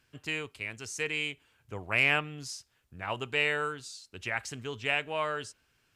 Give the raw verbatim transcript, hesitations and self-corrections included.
to Kansas City, the Rams, now the Bears, the Jacksonville Jaguars.